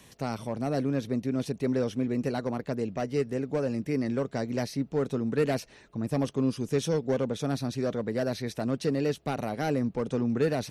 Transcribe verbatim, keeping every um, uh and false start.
Esta jornada, el lunes veintiuno de septiembre de dos mil veinte, en la comarca del Valle del Guadalentín, en Lorca, Águilas y Puerto Lumbreras. Comenzamos con un suceso. Cuatro personas han sido atropelladas esta noche en el Esparragal, en Puerto Lumbreras.